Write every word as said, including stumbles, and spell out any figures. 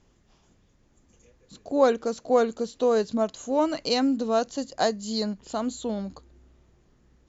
сколько сколько стоит смартфон эм двадцать один самсунг